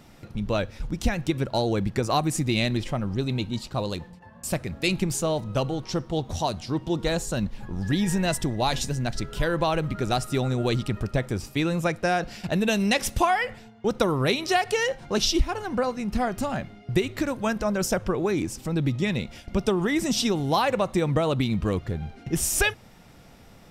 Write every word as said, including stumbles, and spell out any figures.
me, but we can't give it all away because obviously the anime is trying to really make Ichikawa like second think himself, double, triple, quadruple guess, and reason as to why she doesn't actually care about him because that's the only way he can protect his feelings like that. And then the next part with the rain jacket, like she had an umbrella the entire time. They could have went on their separate ways from the beginning, but the reason she lied about the umbrella being broken is simply